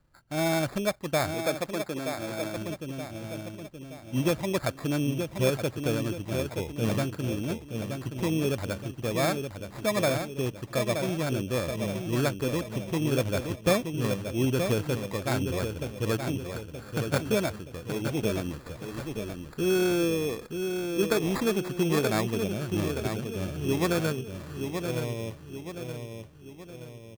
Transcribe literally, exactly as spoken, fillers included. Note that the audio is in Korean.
아, 생각보다, 아, 일단 첫 번째는, 아, 일단 첫 번째는, 아, 일단 첫 번째는, 이제 선거 자체는 계열사 주가 영향을 주지 않고, 가장 큰 이유는 집행유예를 받았을 때와 수당을 받았을 때 주가가 혼재하는데, 놀랍게도 집행유예를 받았을 때, 오히려 계열사 주가가 안 좋았어요. 개발팀 주가. 풀어놨을 때. 이게 결론이었죠. 그, 일단 이심에서 집행유예가 나온 거잖아요. 나온 거잖아요. 요번에는, 요번에는, 요번에는, 요번에는,